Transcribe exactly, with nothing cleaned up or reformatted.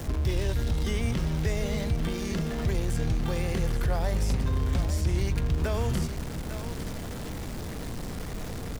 If ye then be risen with Christ, seek those